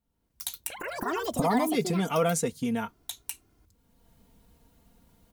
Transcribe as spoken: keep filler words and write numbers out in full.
Ranar Litinin auren Sakina.